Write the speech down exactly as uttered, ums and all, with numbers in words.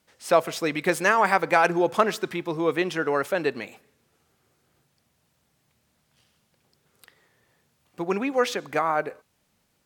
selfishly, because now I have a God who will punish the people who have injured or offended me. But when we worship God